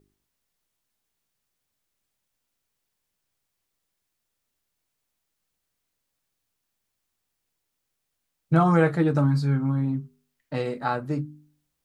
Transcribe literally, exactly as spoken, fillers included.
No, mira que yo también soy muy eh, adicto